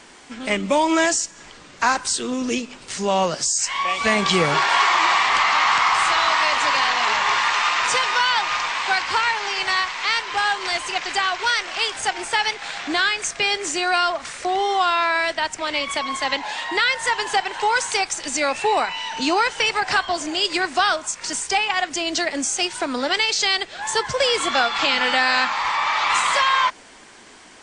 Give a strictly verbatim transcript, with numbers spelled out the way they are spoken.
Mm-hmm. And boneless, absolutely flawless. Thank, Thank you. you. So good together. To vote for Carlina and boneless, you have to dial one eight seven seven nine spin zero four. That's one eight seven seven nine seven seven four six zero four. Your favorite couples need your votes to stay out of danger and safe from elimination, so please vote Canada. So